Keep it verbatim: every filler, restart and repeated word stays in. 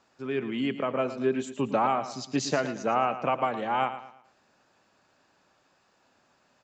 brasileiro ir, para brasileiro estudar, se especializar, trabalhar.